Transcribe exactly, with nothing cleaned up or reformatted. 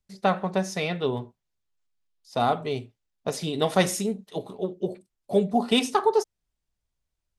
que tá acontecendo, sabe? Assim, não faz sentido. O, o, o, com, por que isso tá acontecendo?